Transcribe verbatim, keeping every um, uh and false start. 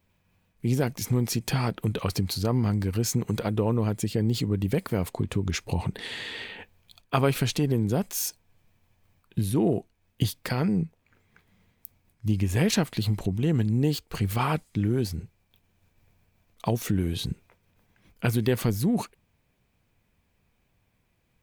Wie gesagt, ist nur ein Zitat und aus dem Zusammenhang gerissen und Adorno hat sicher nicht über die Wegwerfkultur gesprochen. Aber ich verstehe den Satz so, ich kann die gesellschaftlichen Probleme nicht privat lösen, auflösen. Also der Versuch,